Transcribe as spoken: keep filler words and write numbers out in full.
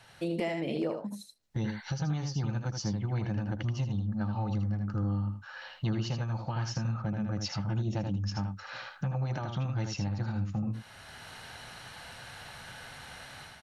应该没有。对，它上面是有那个紫玉味的那个冰淇淋，然后有那个有一些那个花生和那个巧克力在顶上，那个味道综合起来就很丰富。